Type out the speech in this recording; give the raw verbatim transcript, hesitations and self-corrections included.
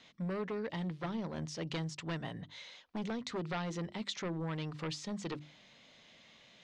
murder and violence against women. We'd like to advise an extra warning for sensitive